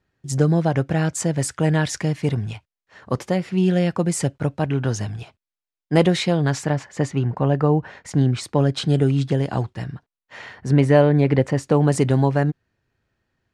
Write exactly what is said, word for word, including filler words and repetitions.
Z domova do práce ve sklenářské firmě. Od té chvíle jakoby se propadl do země. Nedošel na sraz se svým kolegou, s nímž společně dojížděli autem. Zmizel někde cestou mezi domovem